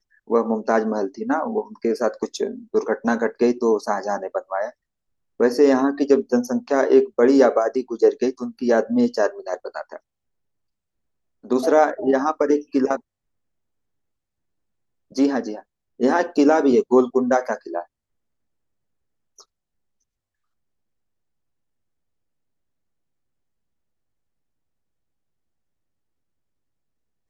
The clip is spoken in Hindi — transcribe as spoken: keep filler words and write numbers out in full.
वह मुमताज महल थी ना, वो उनके साथ कुछ दुर्घटना घट गई तो शाहजहां ने बनवाया। वैसे यहाँ की जब जनसंख्या एक बड़ी आबादी गुजर गई तो उनकी याद में ये चार मीनार बना था। दूसरा, यहाँ पर एक किला। जी हाँ, जी हाँ, यहाँ एक किला भी है, गोलकुंडा का किला।